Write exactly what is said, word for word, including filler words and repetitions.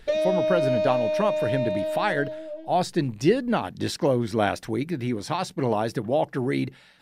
Former President Donald Trump for him to be fired. Austin did not disclose last week that he was hospitalized at Walter Reed